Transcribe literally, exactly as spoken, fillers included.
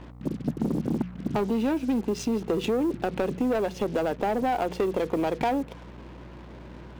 El dijous vint-i-sis de juny, a partir de les set de la tarda, el Centre Comarcal